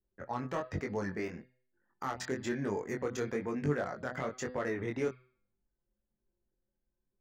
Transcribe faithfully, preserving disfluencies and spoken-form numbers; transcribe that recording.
অন্তর থেকে বলবেন। আজকের জন্য এ পর্যন্তই বন্ধুরা, দেখা হচ্ছে পরের ভিডিও।